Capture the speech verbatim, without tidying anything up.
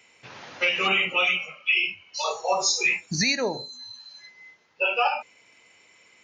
Twenty point fifty or on screen. Zero. The